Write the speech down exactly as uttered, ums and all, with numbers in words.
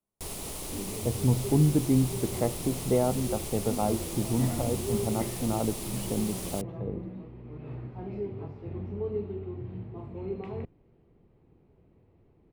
Es muss unbedingt bekräftigt werden, dass der Bereich Gesundheit unter nationale Zuständigkeit fällt.